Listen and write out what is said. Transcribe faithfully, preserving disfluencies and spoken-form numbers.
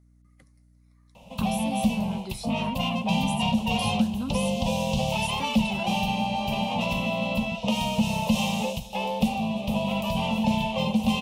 En seizième de finale, Nice reçoit Nancy au Stade du Rennais.